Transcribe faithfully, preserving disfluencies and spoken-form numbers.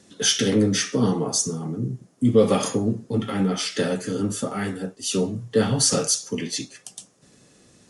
strengen Sparmaßnahmen, Überwachung und einer stärkeren Vereinheitlichung der Haushaltspolitik.